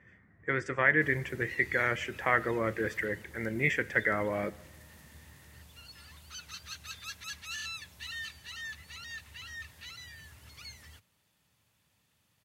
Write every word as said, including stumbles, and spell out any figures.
It was divided into the Higashitagawa district and the Nishitagawa